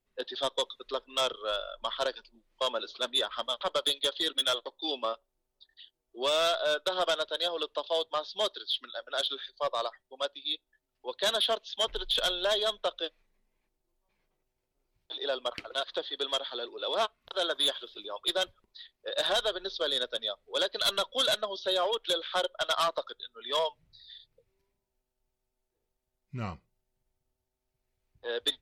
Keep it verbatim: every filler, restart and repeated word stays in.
اتفاق إطلاق النار مع حركة المقاومة الإسلامية حبب كثير من الحكومة، وذهب نتنياهو للتفاوض مع سموتريتش من أجل الحفاظ على حكومته، وكان شرط سموتريتش أن لا ينتقل إلى المرحلة، نكتفي بالمرحلة الأولى، وهذا الذي يحدث اليوم. إذن هذا بالنسبة لنتنياهو، ولكن أن نقول أنه سيعود للحرب أنا أعتقد أنه اليوم نعم